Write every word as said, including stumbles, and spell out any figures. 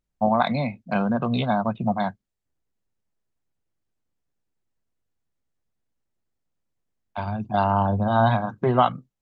màu lạnh ấy, ờ, nên tôi nghĩ là con chim màu vàng. À, trời ơi, suy luận.